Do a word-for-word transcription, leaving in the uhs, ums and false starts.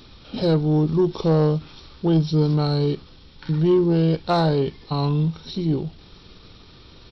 have looked with my very eye on you.